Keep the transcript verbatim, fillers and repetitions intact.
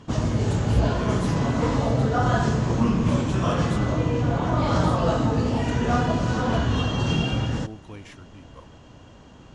Glacier Depot.